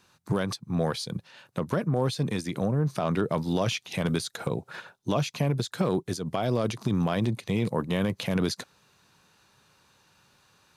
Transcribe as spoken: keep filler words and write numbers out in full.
Brent Morrison. Now, Brent Morrison is the owner and founder of Lush Cannabis Co. Lush Cannabis Co. is a biologically minded Canadian organic cannabis company